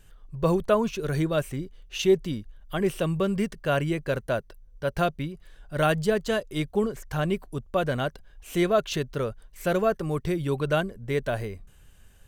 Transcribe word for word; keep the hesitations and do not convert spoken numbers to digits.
बहुतांश रहिवासी शेती आणि संबंधित कार्ये करतात, तथापि, राज्याच्या एकूण स्थानिक उत्पादनात सेवा क्षेत्र सर्वात मोठे योगदान देत आहे.